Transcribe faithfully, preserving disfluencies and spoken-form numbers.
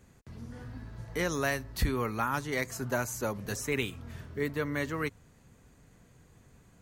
It led to a large exodus of the city, with the majority